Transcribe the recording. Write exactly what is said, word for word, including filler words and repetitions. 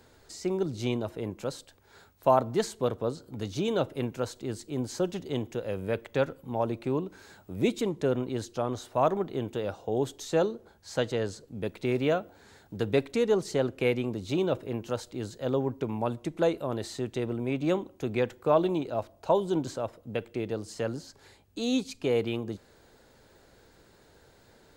single gene of interest. For this purpose, the gene of interest is inserted into a vector molecule, which in turn is transformed into a host cell such as bacteria. The bacterial cell carrying the gene of interest is allowed to multiply on a suitable medium to get colony of thousands of bacterial cells, each carrying the